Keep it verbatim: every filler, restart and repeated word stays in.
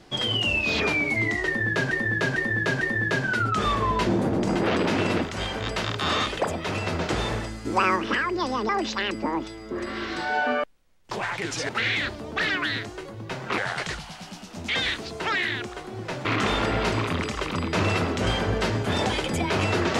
Well, how do you know, Santos? Quack attack.